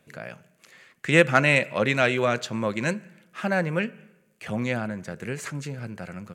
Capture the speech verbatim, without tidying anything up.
그에 반해 어린아이와 젖먹이는 하나님을 경외하는 자들을 상징한다라는 겁니다.